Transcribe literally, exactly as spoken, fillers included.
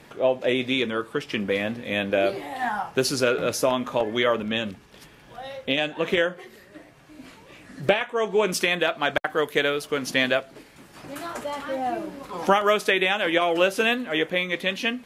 Called A E D, and they're a Christian band, and uh, yeah. this is a, a song called We Are the Men. And look here. Back row, go ahead and stand up. My back row kiddos, go ahead and stand up. You're not back row. Front row, stay down. Are y'all listening? Are you paying attention?